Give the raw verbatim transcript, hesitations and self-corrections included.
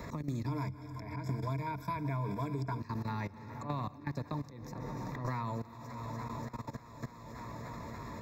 ค่อยมีเท่าไหร่แต่ถ้าสมมติว่าถ้าคาดเดาหรือว่าดูตามไทม์ไลน์ก็น่าจะต้องเป็นสัปดาห์